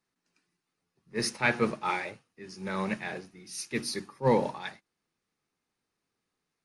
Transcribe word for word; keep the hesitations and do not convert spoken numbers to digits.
This type of eye is known as the schizochroal eye.